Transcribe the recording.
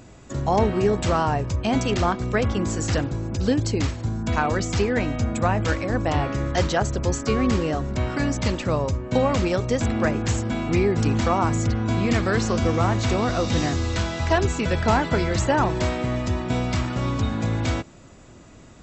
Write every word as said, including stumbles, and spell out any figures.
all-wheel drive, anti-lock braking system, Bluetooth, power steering, driver airbag, adjustable steering wheel, cruise control, four-wheel disc brakes, rear defrost, universal garage door opener. Come see the car for yourself.